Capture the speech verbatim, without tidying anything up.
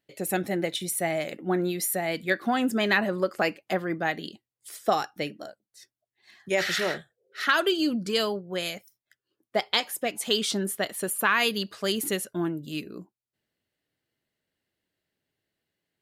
to something that you said when you said your coins may not have looked like everybody thought they looked. Yeah, for sure. How do you deal with the expectations that society places on you?